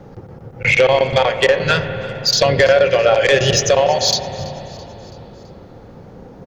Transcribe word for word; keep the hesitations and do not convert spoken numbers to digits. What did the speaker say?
Jean Margaine s'engage dans la Résistance.